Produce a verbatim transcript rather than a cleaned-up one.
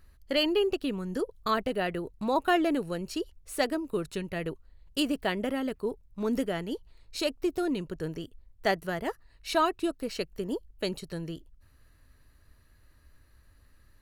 రెండింటికి ముందు ఆటగాడు మోకాళ్ళను వంచి సగం కూర్చుంటాడు, ఇది కండరాలకు ముందుగానే శక్తితో నింపుతుంది, తద్వారా షాట్ యొక్క శక్తిని పెంచుతుంది.